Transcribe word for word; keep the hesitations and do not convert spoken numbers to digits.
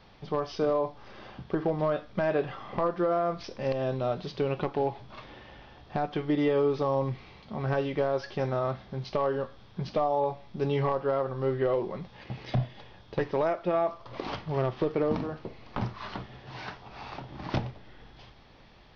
That's where I sell pre-formatted hard drives, and uh, just doing a couple how-to videos on on how you guys can uh, install your install the new hard drive and remove your old one. Take the laptop, we're going to flip it over.